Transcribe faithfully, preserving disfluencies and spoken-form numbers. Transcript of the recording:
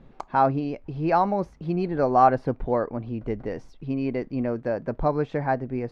how he he almost he needed a lot of support when he did this. He needed, you know, the the publisher had to be a